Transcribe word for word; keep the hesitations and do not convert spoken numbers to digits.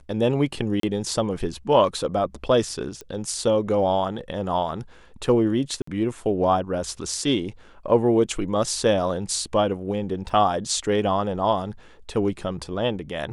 And then we can read in some of his books about the places, and so go on and on, till we reach the beautiful wide restless sea, over which we must sail in spite of wind and tide, straight on and on, till we come to land again.